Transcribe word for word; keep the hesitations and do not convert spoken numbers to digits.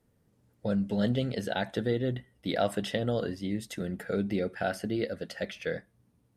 When blending is activated, the alpha channel is used to encode the opacity of a texture.